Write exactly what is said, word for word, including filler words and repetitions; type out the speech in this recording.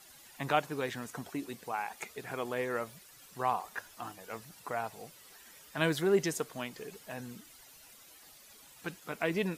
and got to the glacier and it was completely black. It had a layer of rock on it, of gravel. And I was really disappointed. And but but I didn't